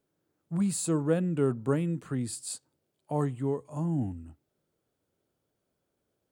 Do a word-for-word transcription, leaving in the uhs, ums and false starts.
We surrendered brain priests are your own.